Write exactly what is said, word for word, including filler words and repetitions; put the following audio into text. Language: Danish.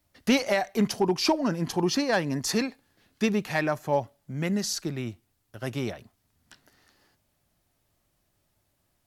Det er introduktionen, introduceringen til det, vi kalder for menneskelig regering.